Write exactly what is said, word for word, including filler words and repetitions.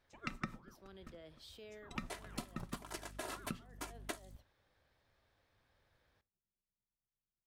Just wanted to share part of the